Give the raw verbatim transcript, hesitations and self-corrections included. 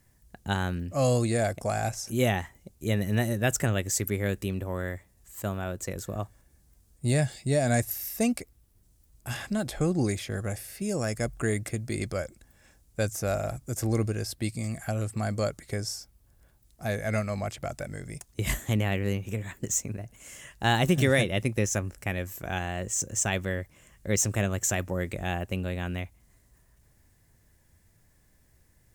Um, oh yeah, Glass. Yeah, and and that, that's kind of like a superhero themed horror film, I would say as well. Yeah, yeah, and I think I'm not totally sure, but I feel like Upgrade could be, but that's uh that's a little bit of speaking out of my butt because I, I don't know much about that movie. Yeah, I know. I really need to get around to seeing that. Uh, I think you're right. I think there's some kind of uh, cyber or some kind of like cyborg uh, thing going on there.